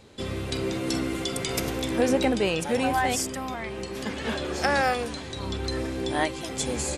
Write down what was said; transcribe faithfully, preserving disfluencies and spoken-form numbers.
Who's it gonna be? Who do you think? Story. um, I can choose.